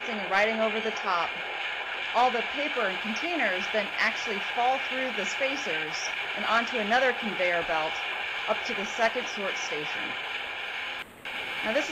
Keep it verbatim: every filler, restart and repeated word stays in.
writing over the top. All the paper and containers then actually fall through the spacers and onto another conveyor belt up to the second sort station. Now this